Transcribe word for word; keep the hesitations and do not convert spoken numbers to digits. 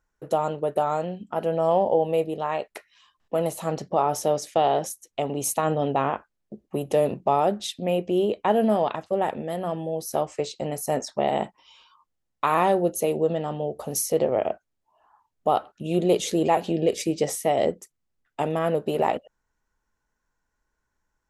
done, we're done. I don't know. Or maybe like when it's time to put ourselves first and we stand on that, we don't budge, maybe. I don't know. I feel like men are more selfish in a sense where I would say women are more considerate. But you literally, like you literally just said, a man would be like,